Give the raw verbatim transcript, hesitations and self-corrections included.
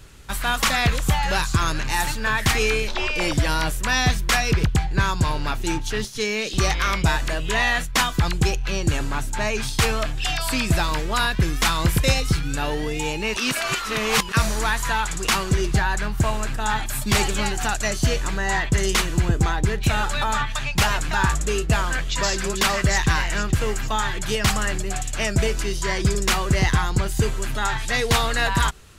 Status, but I'm an astronaut kid. It's Young Smash, baby. Now I'm on my future shit. Yeah, I'm about to blast off. I'm getting in my spaceship. See zone one through zone six. You know we in it. East shit. I'm a rock star. We only drive them foreign cars. Niggas wanna talk that shit. I'ma have to hit them with my guitar. Uh, bye bye, be gone. But you know that I am too far. Get money and bitches. Yeah, you know that I'm a superstar. They wanna talk.